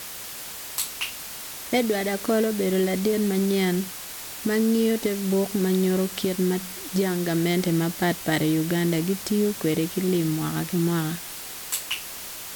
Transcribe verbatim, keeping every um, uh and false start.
Edward Akol obedo ladin manyien ma ng'iyo textbook ma nyuto kit ma jangamente mapatpat i Uganda gitiyo kwede ki lim mwaka ki mwaka.